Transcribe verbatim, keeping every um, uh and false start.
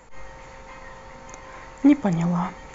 не поняла